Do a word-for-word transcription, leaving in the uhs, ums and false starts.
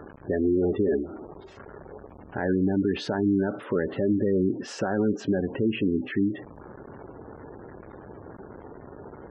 Then we went in. I remember signing up for a ten-day silence meditation retreat.